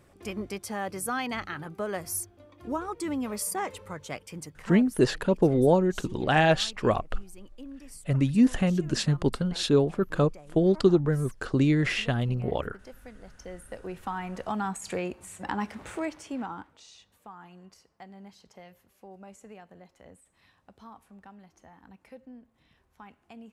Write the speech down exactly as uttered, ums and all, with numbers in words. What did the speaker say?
didn't deter designer Anna Bullis. While doing a research project into drink this cup of water to the last drop. And the youth handed the simpleton a silver cup full to the brim of clear, shining water. Different litters that we find on our streets, and I can pretty much find an initiative for most of the other litters, apart from gum litter, and I couldn't find anything